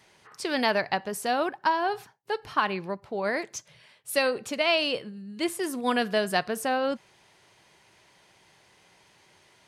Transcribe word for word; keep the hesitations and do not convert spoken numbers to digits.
to another episode of the Potty Report. So today, this is one of those episodes